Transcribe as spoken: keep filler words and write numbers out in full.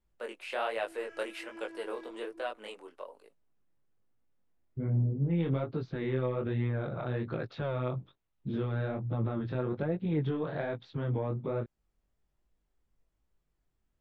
परीक्षा या फिर परिश्रम करते रहो तो मुझे लगता है आप नहीं भूल पाओगे। हम्म, नहीं ये बात तो सही है। और ये एक अच्छा जो है अपना अपना विचार बताया कि ये जो एप्स में बहुत बार